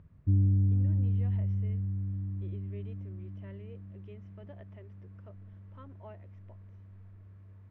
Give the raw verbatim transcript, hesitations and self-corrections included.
Indonesia has said it is ready to retaliate against further attempts to curb palm oil exports.